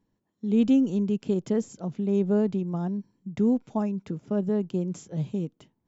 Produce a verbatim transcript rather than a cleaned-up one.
leading indicators of labour demand do point to further gains ahead